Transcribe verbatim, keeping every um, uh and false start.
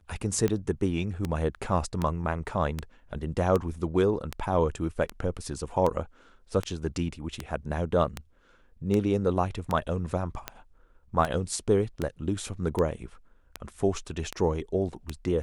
I considered the being whom I had cast among mankind, and endowed with the will and power to effect purposes of horror, such as the deed which he had now done, nearly in the light of my own vampire, my own spirit let loose from the grave, and forced to destroy all that was dear